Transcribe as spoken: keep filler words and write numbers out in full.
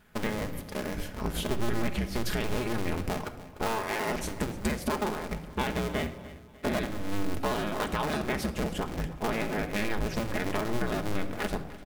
Derefter afsluttede man kan til træningen med ombord. Og altså, det stopper mig. Nej, det er det. Og der var en masse jokes om det. Og jeg har jo sådan, at der er nogen, der lavede dem, altså,